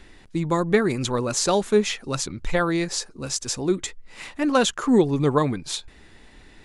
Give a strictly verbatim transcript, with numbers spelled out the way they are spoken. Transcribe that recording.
The barbarians were less selfish, less imperious, less dissolute, and less cruel than the Romans.